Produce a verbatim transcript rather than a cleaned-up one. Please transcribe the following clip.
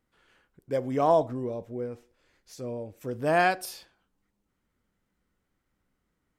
that we all grew up with. So for that,